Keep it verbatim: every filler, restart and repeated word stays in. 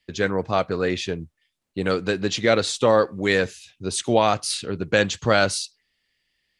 the general population, you know, that, that you got to start with the squats or the bench press.